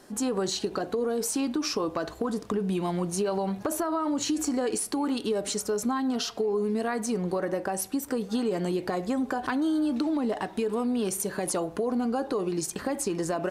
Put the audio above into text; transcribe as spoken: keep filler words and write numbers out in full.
Девочки, которая всей душой подходит к любимому делу. По словам учителя истории и обществознания школы номер один города Каспийска Елены Яковенко, они и не думали о первом месте, хотя упорно готовились и хотели забрать